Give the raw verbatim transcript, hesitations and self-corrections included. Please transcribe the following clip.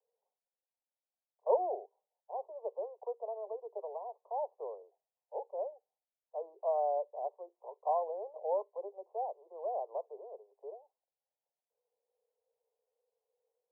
Oh, Ashley's a very quick and unrelated to the last call story. Okay. Are you, uh, Ashley, call in or put it in the chat. Either way, I'd love to hear it. Are you kidding?